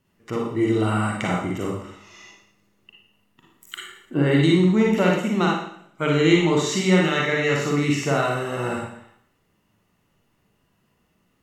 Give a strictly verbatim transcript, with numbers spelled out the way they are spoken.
Villa Capitol. Eh, di Quentin Tarantino parleremo sia nella carriera solista eh,